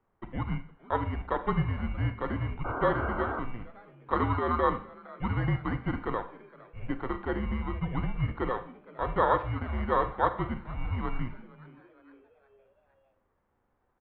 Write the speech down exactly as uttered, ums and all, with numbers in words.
இது அவர்கள் கப்பலில் இருந்து கடலில் விட்டாருதான் சொன்னேன். கடவுளால் ஒருவனை பறித்திருக்கலாம். இந்த கடற்கரையில் வந்து ஒதுங்கி இருக்கலாம். அந்த ஆசிரியரை தான் பார்ப்பதற்கு நீ வந்தேன்.